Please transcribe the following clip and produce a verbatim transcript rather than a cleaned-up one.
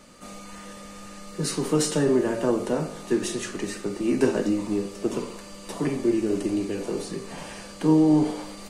इसको first time में डांटा होता जब इसने छोटी सी गलती, इधर अजीब नहीं, मतलब थोड़ी बड़ी गलती नहीं करता उससे। तो